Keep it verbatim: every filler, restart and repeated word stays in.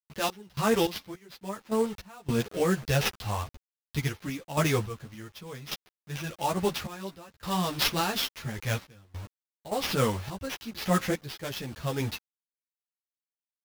thousand titles for your smartphone, tablet, or desktop. To get a free audiobook of your choice, visit audibletrial.com slash Trek FM. Also, help us keep Star Trek discussion coming to you.